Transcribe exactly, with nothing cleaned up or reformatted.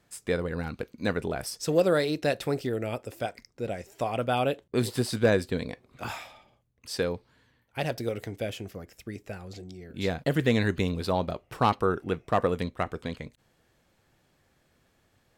It's the other way around, but nevertheless. So whether I ate that Twinkie or not, the fact that I thought about it... It was just as bad as doing it. So... I'd have to go to confession for like three thousand years. Yeah. Everything in her being was all about proper, live, proper living, proper thinking.